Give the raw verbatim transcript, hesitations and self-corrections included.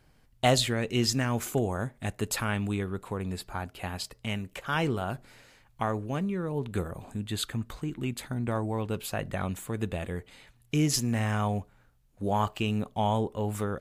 Ezra is now four at the time we are recording this podcast, and Kyla, our one-year-old girl who just completely turned our world upside down for the better, is now walking all over